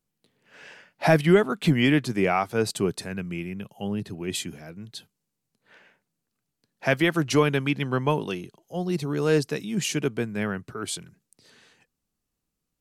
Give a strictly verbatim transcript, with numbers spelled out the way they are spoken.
Have you ever commuted to the office to attend a meeting only to wish you hadn't? Have you ever joined a meeting remotely only to realize that you should have been there in person?